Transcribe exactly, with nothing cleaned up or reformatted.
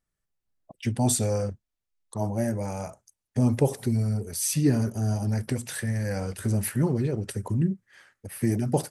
Tu penses euh, qu'en vrai, bah, peu importe euh, si un, un- un acteur très, euh, très influent, on va dire, ou très connu, fait n'importe